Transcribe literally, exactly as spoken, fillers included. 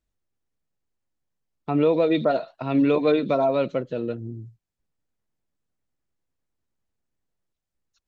हम लोग अभी बर, हम लोग अभी बराबर पर चल रहे हैं।